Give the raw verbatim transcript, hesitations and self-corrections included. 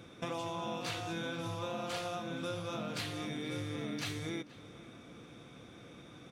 را دلبرم ببری.